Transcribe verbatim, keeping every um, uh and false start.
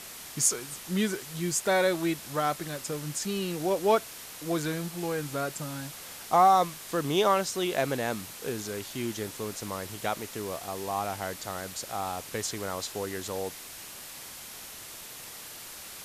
You, music, you started with rapping at seventeen. What what was your influence that time? Um, for me, honestly, Eminem is a huge influence of mine. He got me through a, a lot of hard times, uh, basically when I was four years old.